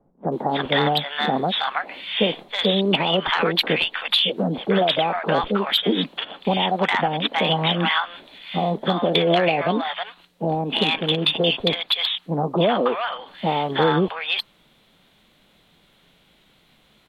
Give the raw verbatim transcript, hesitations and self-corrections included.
sometimes in the summer. This stream Howard Creek, which runs through our golf courses, went out of its banks around uh, ten thirty or eleven, and continued to just, you know, grow. Um, we're used